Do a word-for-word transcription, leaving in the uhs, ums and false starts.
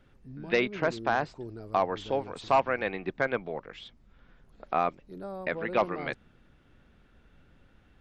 They trespassed our sovereign and independent borders. Um, every government